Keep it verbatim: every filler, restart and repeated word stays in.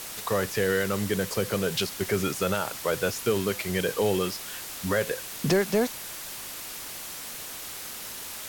criteria and I'm going to click on it just because it's an ad, right? They're still looking at it all as Reddit. There, there's